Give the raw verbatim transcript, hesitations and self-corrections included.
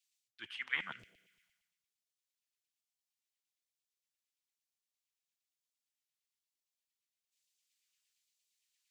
Do tipo aí, mano?